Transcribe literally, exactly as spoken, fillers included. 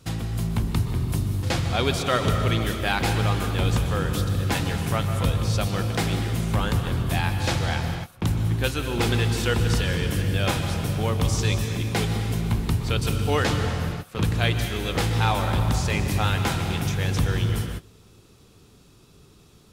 I would start with putting your back foot on the nose first, and then your front foot somewhere between your front and back strap. Because of the limited surface area of the nose, the board will sink pretty quickly. So it's important for the kite to deliver power at the same time you begin transferring your